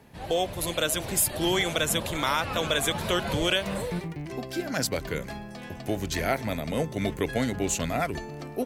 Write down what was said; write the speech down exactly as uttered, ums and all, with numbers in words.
Poucos, um Brasil que exclui, um Brasil que mata, um Brasil que tortura. O que é mais bacana? O povo de arma na mão, como propõe o Bolsonaro? Ou